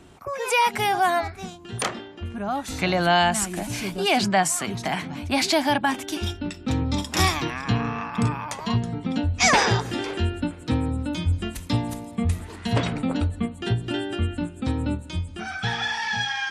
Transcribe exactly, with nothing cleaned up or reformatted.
Дякую вам. Коли ласка, їж досита. Я ще гарбатки.